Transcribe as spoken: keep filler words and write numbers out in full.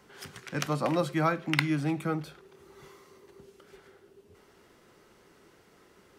etwas anders gehalten, wie ihr sehen könnt.